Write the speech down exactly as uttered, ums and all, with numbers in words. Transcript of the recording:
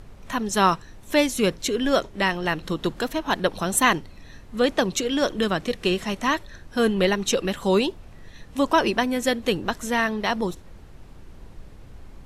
thăm dò, phê duyệt trữ lượng đang làm thủ tục cấp phép hoạt động khoáng sản, với tổng trữ lượng đưa vào thiết kế khai thác hơn mười lăm triệu mét khối. Vừa qua, Ủy ban Nhân dân tỉnh Bắc Giang đã bổ